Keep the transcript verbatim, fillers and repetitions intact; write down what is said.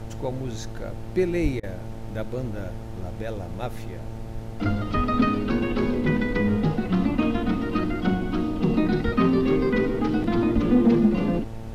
com a música Peleia, da banda La Bella Mafia.